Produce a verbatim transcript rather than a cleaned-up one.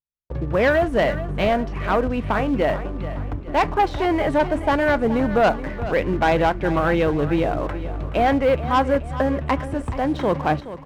Where is it, and how do we find it? That question is at the center of a new book written by Doctor Mario Livio, and it posits an existential question.